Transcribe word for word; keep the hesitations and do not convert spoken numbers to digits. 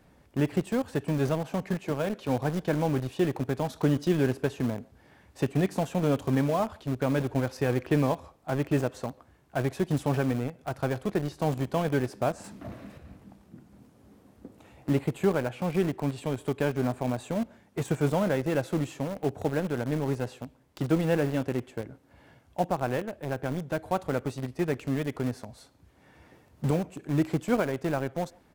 L'écriture, c'est une des inventions culturelles qui ont radicalement modifié les compétences cognitives de l'espèce humaine. C'est une extension de notre mémoire qui nous permet de converser avec les morts, avec les absents, avec ceux qui ne sont jamais nés, à travers toutes les distances du temps et de l'espace. L'écriture, elle a changé les conditions de stockage de l'information, et ce faisant, elle a été la solution au problème de la mémorisation qui dominait la vie intellectuelle. En parallèle, elle a permis d'accroître la possibilité d'accumuler des connaissances. Donc, l'écriture, elle a été la réponse